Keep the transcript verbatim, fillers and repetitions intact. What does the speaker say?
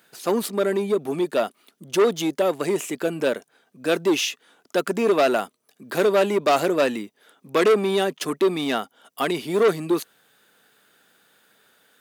संस्मरणीय भूमिका जो जीता वही सिकंदर, गर्दिश, तकदीरवाला, घरवाली बाहरवाली, बडे मियाँ छोटे मियाँ आणि हिरो हिंदुस्तान